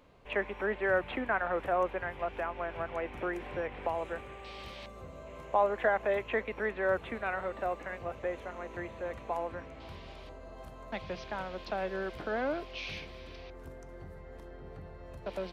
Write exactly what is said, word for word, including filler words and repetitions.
Cherokee three zero two Niner Hotel is entering left downwind, runway three six, Bolivar. Bolivar traffic, Cherokee three zero two Niner Hotel, turning left base, runway three six, Bolivar. Make this kind of a tighter approach. Got those